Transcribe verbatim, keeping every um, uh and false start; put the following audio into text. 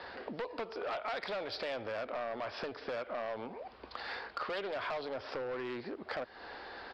But, but I, I can understand that. Um, I think that um, creating a housing authority kind of